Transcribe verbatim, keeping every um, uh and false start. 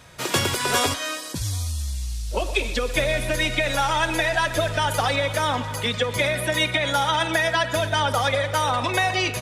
जो केसरी के लाल मेरा छोटा सा ये काम, कि जो केसरी के लाल मेरा छोटा सा ये काम, मेरी